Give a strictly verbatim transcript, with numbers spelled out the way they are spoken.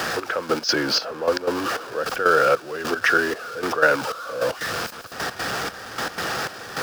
incumbencies, among them rector at Wavertree and Granborough.